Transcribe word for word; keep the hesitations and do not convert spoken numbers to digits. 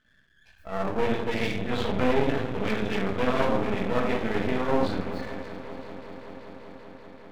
Uh, the way that they disobeyed, the way that they rebelled, the way they dug into their heels, and